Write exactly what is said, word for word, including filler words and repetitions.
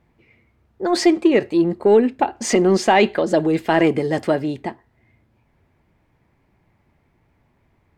Non sentirti in colpa se non sai cosa vuoi fare della tua vita.